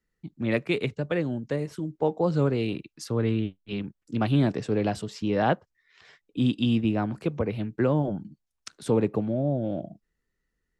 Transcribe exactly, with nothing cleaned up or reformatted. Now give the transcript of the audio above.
Mira que esta pregunta es un poco sobre, sobre, eh, imagínate, sobre la sociedad y, y digamos que, por ejemplo, sobre cómo,